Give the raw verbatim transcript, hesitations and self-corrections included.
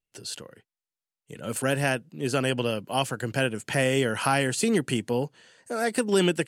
the story. You know, if Red Hat is unable to offer competitive pay or hire senior people, that could limit the